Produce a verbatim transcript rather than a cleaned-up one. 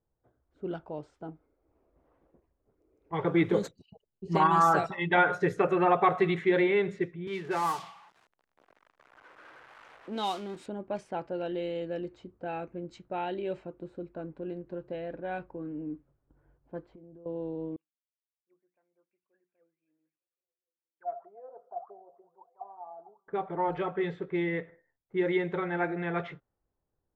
sulla costa. Ho capito. So, ma sei, da, sei stata dalla parte di Firenze, Pisa? No, non sono passata dalle, dalle città principali, ho fatto soltanto l'entroterra con, facendo, visitando piccoli paesini. Io ero stato tempo fa a Lucca, però già penso che ti rientra nella, nella città